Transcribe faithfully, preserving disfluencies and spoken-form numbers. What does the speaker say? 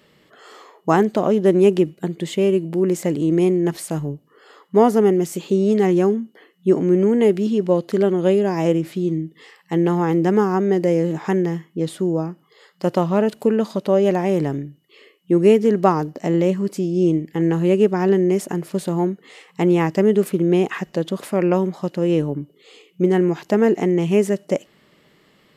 وأنت أيضا يجب أن تشارك بولس الإيمان نفسه. معظم المسيحيين اليوم يؤمنون به باطلا غير عارفين أنه عندما عمد يوحنا يسوع تطهرت كل خطايا العالم. يجادل بعض اللاهوتيين أنه يجب على الناس أنفسهم أن يعتمدوا في الماء حتى تغفر لهم خطاياهم. من المحتمل أن هذا التأكيد